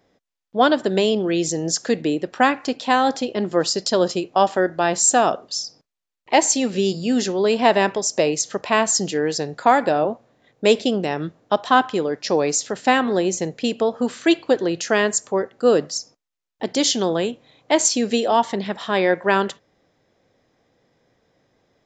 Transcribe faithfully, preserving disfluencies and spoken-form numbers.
One of the main reasons could be the practicality and versatility offered by subs. S U V usually have ample space for passengers and cargo, making them a popular choice for families and people who frequently transport goods. Additionally, S U V often have higher ground